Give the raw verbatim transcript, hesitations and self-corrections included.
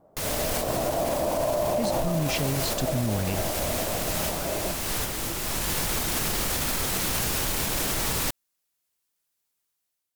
His pony-chaise took him away.